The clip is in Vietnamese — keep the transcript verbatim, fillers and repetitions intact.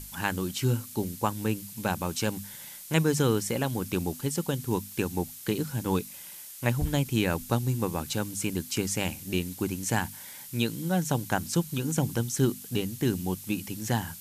Hà Nội trưa cùng Quang Minh và Bảo Trâm. Ngay bây giờ sẽ là một tiểu mục hết sức quen thuộc, tiểu mục Ký ức Hà Nội. Ngày hôm nay thì Quang Minh và Bảo Trâm xin được chia sẻ đến quý thính giả những dòng cảm xúc, những dòng tâm sự đến từ một vị thính giả